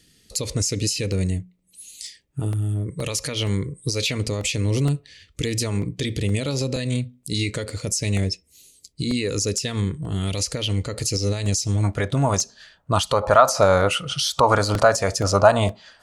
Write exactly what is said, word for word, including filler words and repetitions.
на собеседование. Расскажем, зачем это вообще нужно, приведем три примера заданий и как их оценивать, и затем расскажем, как эти задания самому придумывать, на что опираться, что в результате этих заданий